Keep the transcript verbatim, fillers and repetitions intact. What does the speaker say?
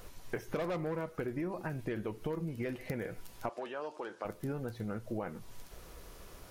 Estrada Mora perdió ante el doctor Miguel Jenner, apoyado por el Partido Nacional Cubano.